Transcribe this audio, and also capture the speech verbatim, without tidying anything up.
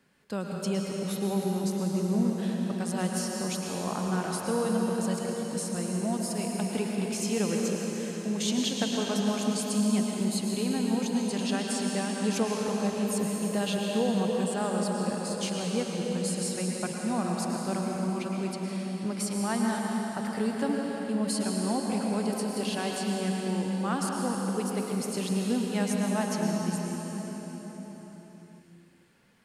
Так, где-то условную слабину, показать то, что она расстроена, показать какие-то свои эмоции, отрефлексировать их. У мужчин же такой возможности нет. Им все время нужно держать себя в ежовых рукавицах. И даже дома, казалось бы, с человеком, то есть со своим партнером, с которым он может быть максимально открытым, ему все равно приходится держать некую маску, быть таким стержневым и основательным.